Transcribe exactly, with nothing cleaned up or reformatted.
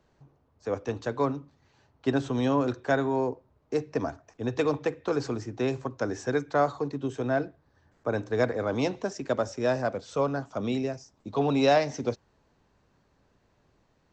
Sebastián Chacón, quien asumió el cargo este martes. En este contexto le solicité fortalecer el trabajo institucional para entregar herramientas y capacidades a personas, familias y comunidades en situaciones